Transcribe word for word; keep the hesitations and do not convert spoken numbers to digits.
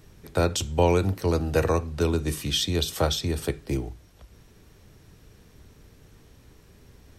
Els afectats volen que l'enderroc de l'edifici es faci efectiu.